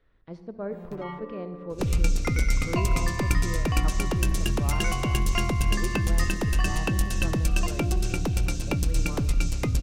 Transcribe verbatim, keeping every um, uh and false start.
As the boat put off again for the ship, the crew on the pier coupled with the bright lights, the which ran to the